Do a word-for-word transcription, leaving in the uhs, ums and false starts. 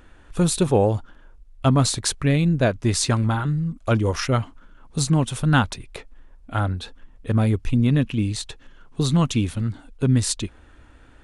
First of all, I must explain that this young man, Alyosha, was not a fanatic, and, in my opinion at least, was not even a mystic.